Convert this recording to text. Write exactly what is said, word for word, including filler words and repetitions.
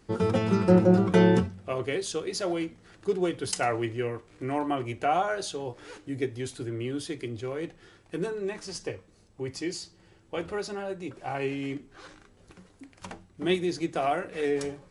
Okay, so it's a way, good way to start with your normal guitar, so you get used to the music, enjoy it. And then the next step, which is what personally I did. I made this guitar uh,